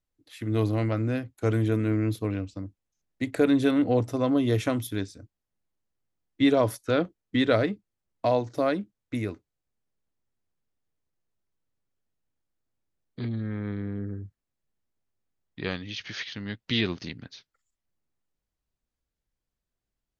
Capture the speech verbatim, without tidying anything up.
Şimdi o zaman ben de karıncanın ömrünü soracağım sana. Bir karıncanın ortalama yaşam süresi. Bir hafta, bir ay, altı ay, bir yıl. Ee, Yani hiçbir fikrim yok. Bir yıl diyeyim hadi.